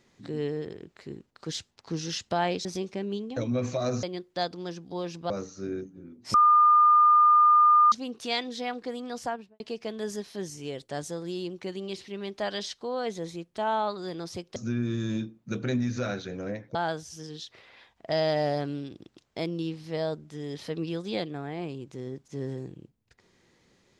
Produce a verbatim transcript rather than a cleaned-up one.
que, que, que os, cujos pais as encaminham. É uma fase. Tenham dado umas boas bases. vinte anos é um bocadinho, não sabes bem o que é que andas a fazer, estás ali um bocadinho a experimentar as coisas e tal, a não sei que de, de aprendizagem, não é? Bases um, a nível de família, não é? E de, de,